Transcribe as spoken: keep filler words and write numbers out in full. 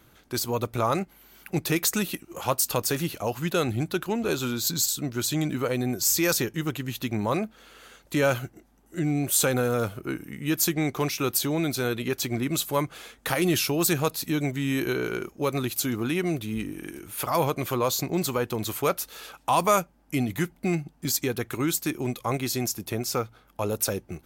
Das war der Plan. Und textlich hat es tatsächlich auch wieder einen Hintergrund. Also das ist, wir singen über einen sehr, sehr übergewichtigen Mann, der in seiner jetzigen Konstellation, in seiner jetzigen Lebensform keine Chance hat, irgendwie äh, ordentlich zu überleben. Die Frau hat ihn verlassen und so weiter und so fort. Aber in Ägypten ist er der größte und angesehenste Tänzer aller Zeiten.